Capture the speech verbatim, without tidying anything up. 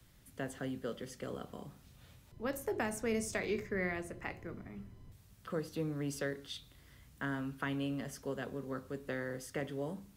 That's how you build your skill level. What's the best way to start your career as a pet groomer? Of course, doing research, um, finding a school that would work with their schedule,